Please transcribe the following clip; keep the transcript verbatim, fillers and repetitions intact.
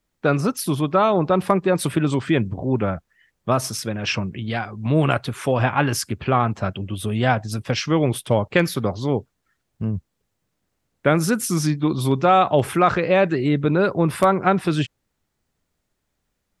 dann sitzt du so da und dann fangt ihr an zu philosophieren. Bruder, was ist, wenn er schon ja, Monate vorher alles geplant hat und du so, ja, diese Verschwörungstalk, kennst du doch so. Hm. Dann sitzen sie so da auf flache Erde-Ebene und fangen an für sich